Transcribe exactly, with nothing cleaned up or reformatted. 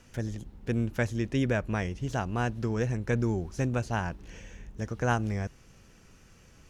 เป็น facility แบบใหม่ที่สามารถดูได้ทั้งกระดูกเส้นประสาทและก็กล้ามเนื้อ